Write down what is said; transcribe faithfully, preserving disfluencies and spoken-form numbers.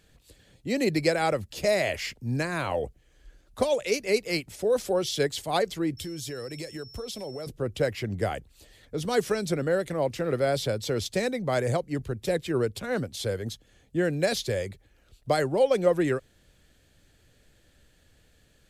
You need to get out of cash now. Call eight eight eight, four four six, five three two zero to get your personal wealth protection guide. As my friends in American Alternative Assets are standing by to help you protect your retirement savings, your nest egg, by rolling over your